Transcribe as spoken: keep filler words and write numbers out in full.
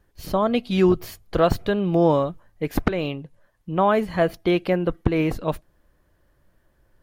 Sonic Youth's Thurston Moore explained, Noise has taken the place of